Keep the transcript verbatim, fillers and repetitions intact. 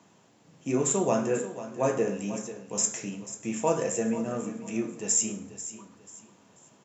He also wondered why the lift was clean before the examiner reviewed the scene.